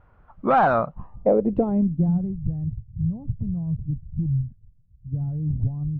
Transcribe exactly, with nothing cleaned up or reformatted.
Well, every time Gary went nose to nose with Kid, Gary won